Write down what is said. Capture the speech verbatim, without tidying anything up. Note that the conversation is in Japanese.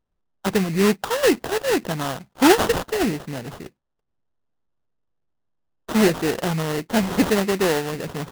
あ、でも旅行行かないかな。投資したいですね、私。そうです。あの、大切なことを思い出しました。